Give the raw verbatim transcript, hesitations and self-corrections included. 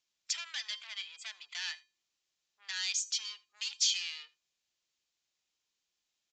처음 만났다는 인사입니다. Nice to meet you.